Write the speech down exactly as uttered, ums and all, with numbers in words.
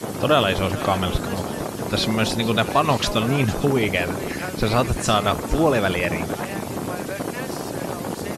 Todella iso se Camel-Scroll. Tässä myös niinku ne panokset on niin huikeet, että sä saatat saada puolivälierin